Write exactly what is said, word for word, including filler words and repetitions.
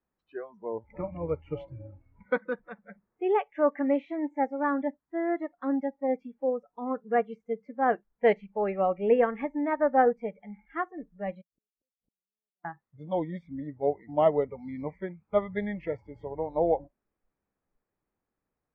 Jumbo. Don't know about trusting them. The Electoral Commission says around a third of under thirty-fours aren't registered to vote. thirty-four-year-old Leon has never voted and hasn't registered. There's no use in me voting. My word don't mean nothing. Never been interested, so I don't know what.